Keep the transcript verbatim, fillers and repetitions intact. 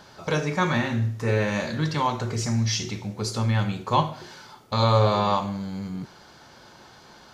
Praticamente l'ultima volta che siamo usciti con questo mio amico, ehm,